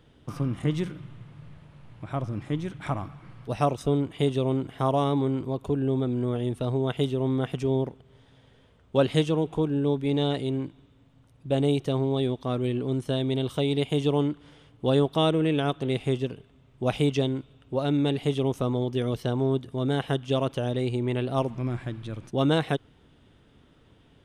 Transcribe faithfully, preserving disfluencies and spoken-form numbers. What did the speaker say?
حرث حجر وحرث حجر حرام. وحرث حجر حرام وكل ممنوع فهو حجر محجور. والحجر كل بناء بنيته، ويقال للأنثى من الخيل حجر، ويقال للعقل حجر وحجن. وأما الحجر فموضع ثمود وما حجرت عليه من الأرض وما حجرت وما حج